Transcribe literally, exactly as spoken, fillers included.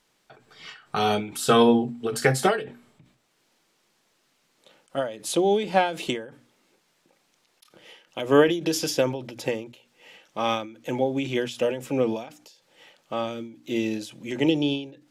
Um, so let's get started. All right, so what we have here, I've already disassembled the tank, um, and what we hear, starting from the left, um, is you're going to need